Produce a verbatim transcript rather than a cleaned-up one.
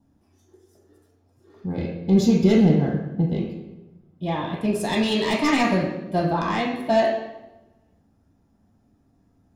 Right, and she did hit her, I think. Yeah, I think so. I mean, I kinda got the the vibe that